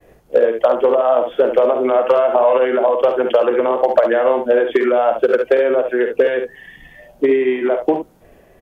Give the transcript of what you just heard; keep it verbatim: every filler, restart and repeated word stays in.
eh, tanto la Central Nacional de Trabajadores y las otras centrales que nos acompañaron, es decir, la C P T, la C G T y la C U T,